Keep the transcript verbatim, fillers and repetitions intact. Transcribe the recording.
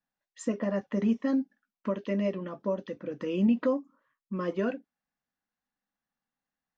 Se caracterizan por tener un aporte proteínico mayor